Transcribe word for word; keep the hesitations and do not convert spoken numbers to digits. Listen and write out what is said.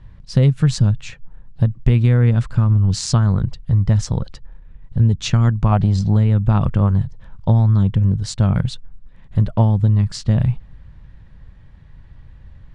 Save for such, that big area of common was silent and desolate, and the charred bodies lay about on it all night under the stars, and all the next day.